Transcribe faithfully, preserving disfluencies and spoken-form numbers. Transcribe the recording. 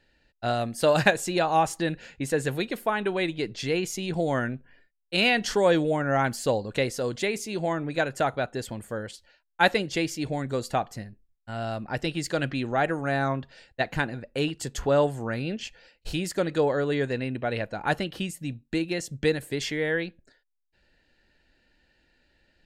Um, so see ya, Austin. He says, if we can find a way to get J C Horn and Troy Warner, I'm sold. Okay, so J C Horn, we got to talk about this one first. I think J C Horn goes top ten. Um, I think he's going to be right around that kind of eight to twelve range. He's going to go earlier than anybody had thought. I think he's the biggest beneficiary